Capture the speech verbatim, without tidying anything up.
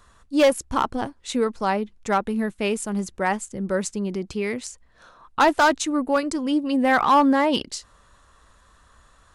"Yes, Papa," she replied, dropping her face on his breast and bursting into tears. "I thought you were going to leave me there all night."